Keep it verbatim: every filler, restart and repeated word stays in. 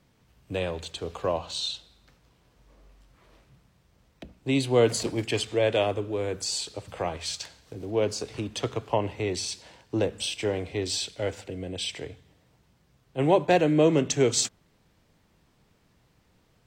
nailed to a cross. These words that we've just read are the words of Christ. They're the words that he took upon his lips during his earthly ministry. And what better moment to have